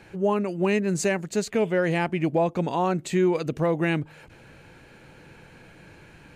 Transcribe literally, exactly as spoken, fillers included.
one win in San Francisco. Very happy to welcome on to the program